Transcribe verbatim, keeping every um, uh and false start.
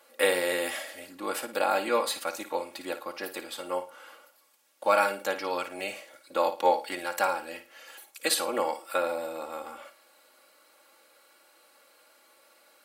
e il due febbraio, se fate i conti, vi accorgete che sono quaranta giorni dopo il Natale e sono eh,